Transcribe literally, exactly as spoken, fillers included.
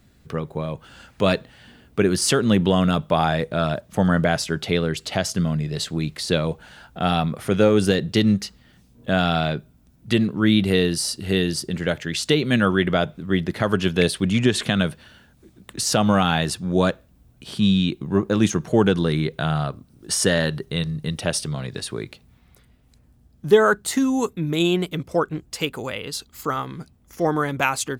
pro quo. But but it was certainly blown up by uh, former Ambassador Taylor's testimony this week. So um, for those that didn't uh, didn't read his his introductory statement or read about read the coverage of this, would you just kind of summarize what he re- at least reportedly uh, said in in testimony this week? There are two main important takeaways from former Ambassador